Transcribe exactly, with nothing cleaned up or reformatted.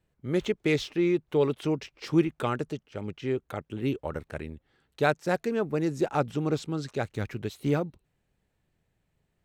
مےٚ چھ پیسٹِرٛی، تولہٕ ژوٚٹ، چُھرؠ، کانٛٹہٕ تہٕ چمچہٕ، کٹلٔری آرڈر کرٕنۍ، کیٛاہ ژٕ ہٮ۪کہٕ مےٚ ونِتھ زِ اَتھ زمرس منٛز کیٛاہ کیٛاہ چھ دٔستیاب۔